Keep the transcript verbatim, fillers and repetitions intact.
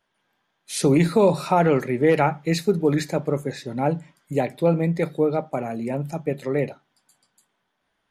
Su hijo Harold Rivera es futbolista profesional y actualmente juega para Alianza Petrolera.